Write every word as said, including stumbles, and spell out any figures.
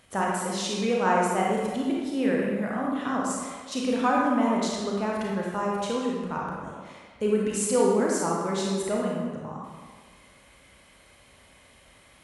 Dot says she realized that if even here in her own house she could hardly manage to look after her five children properly, they would be still worse off where she was going with them all.